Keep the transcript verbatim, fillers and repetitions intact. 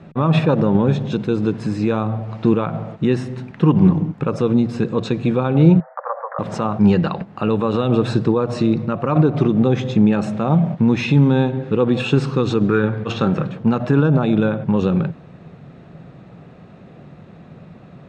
Mam świadomość, że to jest decyzja, która jest trudną. Pracownicy oczekiwali, a pracodawca nie dał. Ale uważałem, że w sytuacji naprawdę trudności miasta musimy robić wszystko, żeby oszczędzać. Na tyle, na ile możemy.